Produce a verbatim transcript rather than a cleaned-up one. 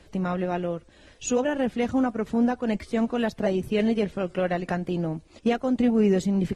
estimable valor. Su obra refleja una profunda conexión con las tradiciones y el folclore alicantino y ha contribuido significativamente